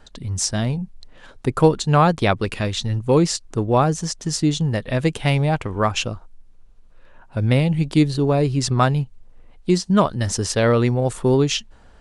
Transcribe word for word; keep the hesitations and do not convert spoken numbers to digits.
insane. The court denied the application and voiced the wisest decision that ever came out of Russia. A man who gives away his money is not necessarily more foolish